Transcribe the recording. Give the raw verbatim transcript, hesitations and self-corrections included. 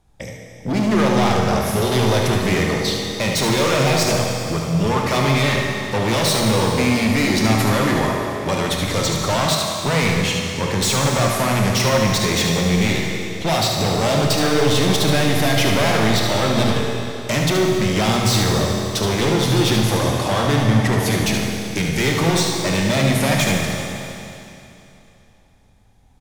We hear a lot about fully electric vehicles, and Toyota has them, with more coming in. But we also know a B E V is not for everyone, whether it's because of cost, range, or concern about finding a charging station when you need it. Plus, the raw materials used to manufacture batteries are limited. Enter Beyond Zero, Toyota's vision for a carbon-neutral future, in vehicles and in manufacturing.